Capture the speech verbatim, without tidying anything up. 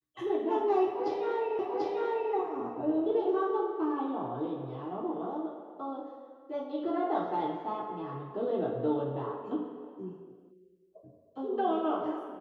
เหมือนแบบยังไงก็ใช่ก็ใช่อ่ะเออพี่ไปฆ่าคนตายเหรออะไรอย่างเงี้ยแล้วแบบว่าเออเจนนี่ก็ได้แต่แฟนแซบไงมันก็เลยแบบโดนแบบจริงจริงเออโดนแบบถ้า